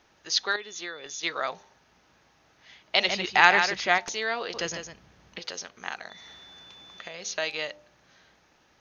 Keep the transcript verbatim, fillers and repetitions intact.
the square root of zero is zero. And if and you if add, add or subtract zero, it doesn't, it doesn't it doesn't matter. Okay, so I get